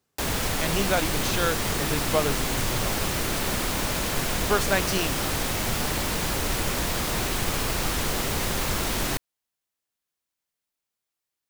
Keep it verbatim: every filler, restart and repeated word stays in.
and he's not even sure if his brother's even still alive. Verse nineteen.